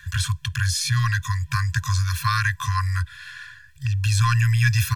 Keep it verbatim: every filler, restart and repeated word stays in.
sotto pressione, con tante cose da fare, con il bisogno mio di fare